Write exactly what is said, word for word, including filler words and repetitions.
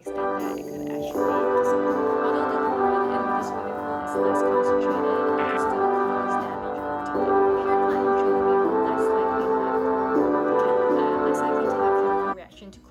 extent that it could actually dissolve. Although the chloride in the swimming pool is less concentrated, it can still cause damage over time. Pure chlorine should be less likely to have, uh, less likely to have chemical reaction to